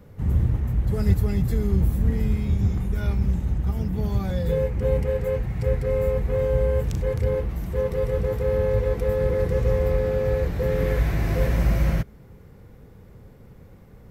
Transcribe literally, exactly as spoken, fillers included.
twenty twenty-two Freedom Convoy.